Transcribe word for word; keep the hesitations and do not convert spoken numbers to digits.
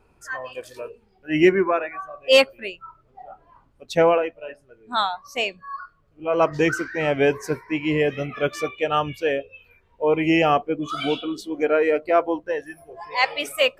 Discount है फिलहाल। तो ये भी बारह के साथ एक फ्री, तो छह वाला ही प्राइस लगेगा। हाँ सेम। फिलहाल आप देख सकते हैं वैद शक्ति की है, दंत रक्षक के नाम से। और ये यहाँ पे कुछ बोटल्स वगैरह या क्या बोलते हैं जिनको, एपिसेक